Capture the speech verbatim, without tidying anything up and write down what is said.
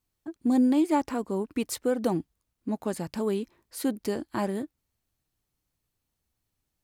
मोननै जाथावगौ पिट्सफोर दं, मख'जाथावयै शुद्ध आरो